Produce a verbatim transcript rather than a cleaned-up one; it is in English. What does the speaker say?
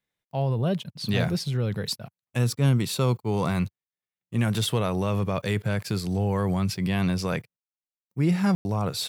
all the legends. Yeah. Like, this is really great stuff. It's going to be so cool. And, you know, just what I love about Apex's lore, once again, is like, we have a lot of